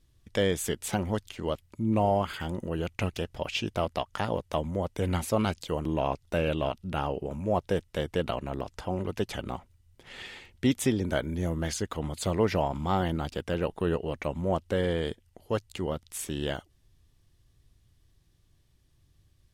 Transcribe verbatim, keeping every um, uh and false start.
แต่เสร็จสังหัวจวดนอหังวยตเกพอชีเตาตอกข้าวเตามัวเตนาซนาจวนหลอดเตหลอดดาวมัวเตเตเตดาวนาหลอดท้องรู้ได้ฉันเนาะปีซิลินเดนิวเม็กซิโกมันจะรู้จอมากนะจะแต่เราคุยอวดเรามัวเตหัวจวดเสีย